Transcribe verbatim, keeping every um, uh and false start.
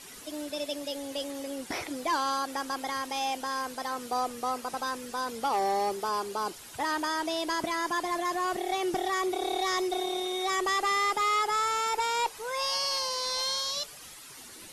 Ding ding ding ding ding ding dum dum bum bum bum bum bum bum bum bum bum bum bum bum bum bum be ba bra ba bra bra bra rim ran ran ran ba ba ba ba